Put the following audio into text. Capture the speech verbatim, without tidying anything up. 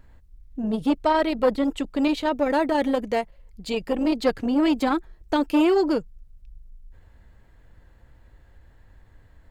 मिगी भारे बजन चुक्कने शा बड़ा डर लगदा ऐ। जेकर में जख्मी होई जांऽ तां केह् होग?